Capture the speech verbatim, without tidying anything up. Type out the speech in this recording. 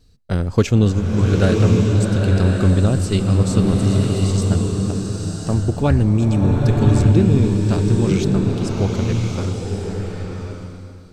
Е, хоч воно виглядає там стільки там комбінацій, але все одно це закрита система. Там, там буквально мінімум. Ти коли з людиною, та, ти можеш там якісь покади, як кажуть.